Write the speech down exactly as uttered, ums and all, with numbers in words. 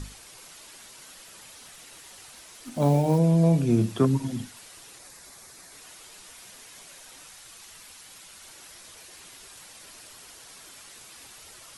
Oh, gitu.